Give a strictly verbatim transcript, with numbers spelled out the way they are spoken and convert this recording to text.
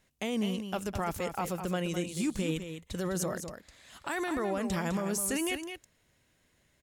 any, any of the profit, of the profit off of the money, of the money that you paid, paid to the resort. To the resort. I remember, I remember one time I was sitting at